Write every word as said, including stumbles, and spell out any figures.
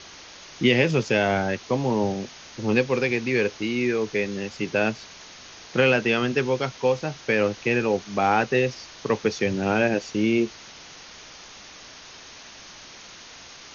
Y es eso, o sea, es como, es un deporte que es divertido, que necesitas relativamente pocas cosas, pero es que los bates profesionales así